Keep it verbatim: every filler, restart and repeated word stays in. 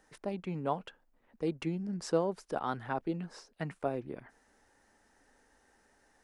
If they do not, they doom themselves to unhappiness and failure.